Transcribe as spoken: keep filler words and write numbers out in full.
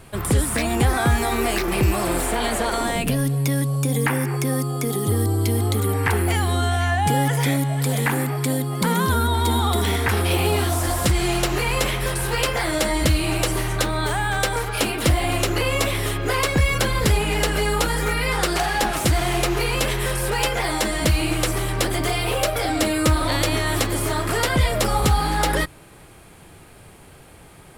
To sing along, don't make me move. Silence all like do do do do do do do do do do. He used to sing me sweet melodies. Oh, he played me, made me believe it was real love. Sang me sweet melodies, but the day he did me wrong, the song couldn't go on.